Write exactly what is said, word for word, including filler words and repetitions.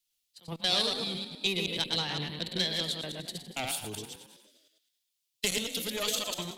som har været i en af lejrene, og det er altså også relevant til. Absolut. Det handler selvfølgelig også om